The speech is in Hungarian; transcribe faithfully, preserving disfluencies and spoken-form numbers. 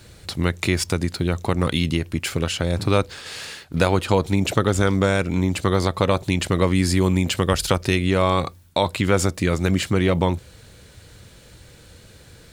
meg case study-t, hogy akkor na így építs fel a sajátodat, de hogyha ott nincs meg az ember, nincs meg az akarat, nincs meg a vízió, nincs meg a stratégia, aki vezeti, az nem ismeri a bank